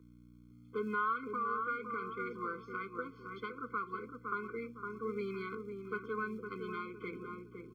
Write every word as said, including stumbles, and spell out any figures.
The non-qualified countries were Cyprus, Czech Republic, Hungary, Slovenia, Switzerland, and the United Kingdom.